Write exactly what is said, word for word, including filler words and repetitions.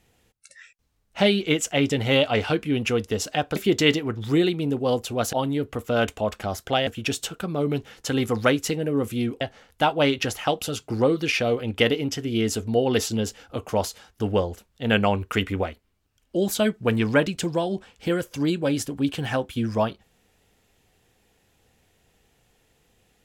Hey, it's Aidan here. I hope you enjoyed this episode. If you did, it would really mean the world to us on your preferred podcast player if you just took a moment to leave a rating and a review. That way it just helps us grow the show and get it into the ears of more listeners across the world in a non-creepy way. Also, when you're ready to roll, here are three ways that we can help you right